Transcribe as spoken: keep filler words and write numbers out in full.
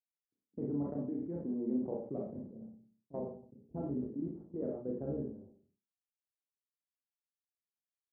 Liksom man kan bygga sin egen toffla, tänkte jag. Av kanin, utklädande kaniner.